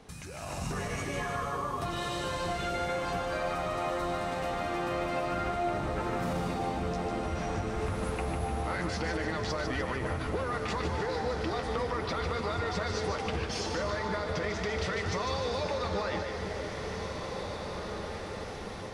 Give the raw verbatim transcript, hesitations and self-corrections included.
I'm standing outside the arena, where a truck filled with leftover judgment letters has slipped, spilling the tasty treats all over the place.